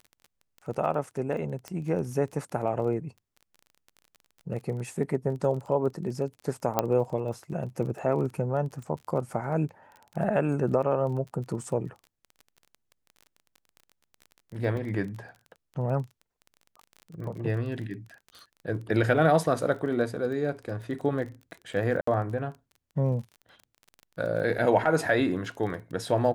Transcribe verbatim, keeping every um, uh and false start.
فتعرف تلاقي نتيجة ازاي تفتح العربية دي. لكن مش فكرة انت قوم خابط الازاز وتفتح عربية وخلاص، لا انت بتحاول كمان تفكر في حل اقل ضررا ممكن توصل له. جميل جدا. تمام. جميل جدا. اللي خلاني اصلا اسالك كل الاسئله ديت، كان في كوميك شهير قوي عندنا. مم. آه، هو حدث حقيقي مش كوميك، بس هو